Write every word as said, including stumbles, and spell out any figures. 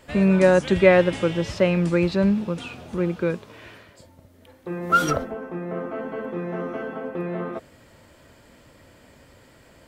Working uh, together for the same reason was really good.